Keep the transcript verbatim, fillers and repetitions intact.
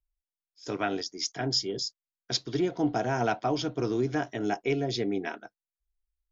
Salvant les distàncies, es podria comparar a la pausa produïda en la ela geminada.